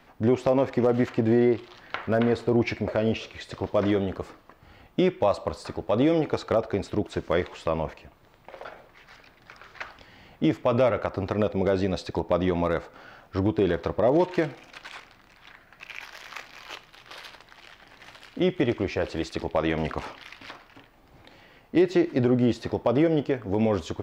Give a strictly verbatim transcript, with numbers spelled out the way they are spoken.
для установки в обивке дверей на место ручек механических стеклоподъемников и паспорт стеклоподъемника с краткой инструкцией по их установке. И в подарок от интернет-магазина Стеклоподъем эр эф жгуты электропроводки и переключатели стеклоподъемников. Эти и другие стеклоподъемники вы можете купить